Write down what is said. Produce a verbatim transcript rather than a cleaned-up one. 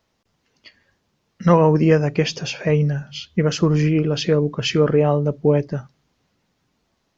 No gaudia d'aquestes feines i va sorgir la seva vocació real de poeta.